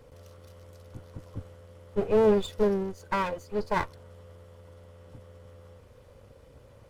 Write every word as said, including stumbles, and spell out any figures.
The Englishman's eyes lit up.